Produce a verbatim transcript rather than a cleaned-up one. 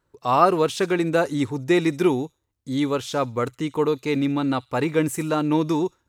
R ವರ್ಷಗಳಿಂದ ಈ ಹುದ್ದೆಲಿದ್ರೂ ಈ ವರ್ಷ ಬಡ್ತಿ ಕೊಡೋಕೆ ನಿಮ್ಮನ್ನ ಪರಿಗಣ್ಸಿಲ್ಲ ಅನ್ನೋದು